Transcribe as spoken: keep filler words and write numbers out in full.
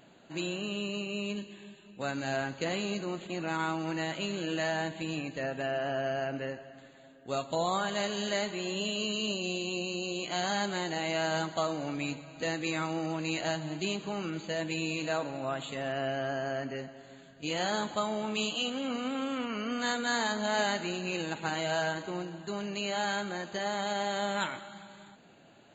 وما كيد فرعون إلا في تباب وقال الذي آمن يا قوم اتبعون أهدكم سبيل الرشاد يا قوم إنما هذه الحياة الدنيا متاع